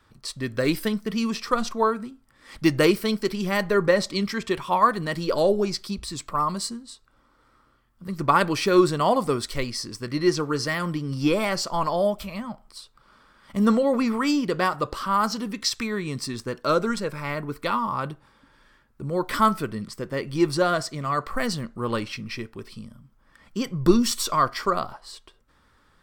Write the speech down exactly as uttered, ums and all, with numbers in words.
Did they think that he was trustworthy? Did they think that he had their best interest at heart and that he always keeps his promises? I think the Bible shows in all of those cases that it is a resounding yes on all counts. And the more we read about the positive experiences that others have had with God, the more confidence that that gives us in our present relationship with Him. It boosts our trust.